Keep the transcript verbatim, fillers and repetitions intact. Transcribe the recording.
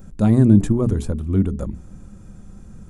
Diane and two others had eluded them.